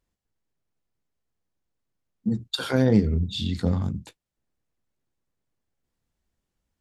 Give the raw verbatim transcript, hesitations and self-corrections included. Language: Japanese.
めっちゃ早いよ、いちじかんはんって。